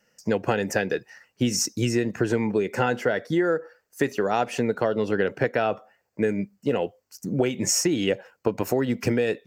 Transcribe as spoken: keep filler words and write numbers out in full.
no pun intended. He's he's in presumably a contract year, fifth year option the Cardinals are going to pick up, and then, you know, wait and see. But before you commit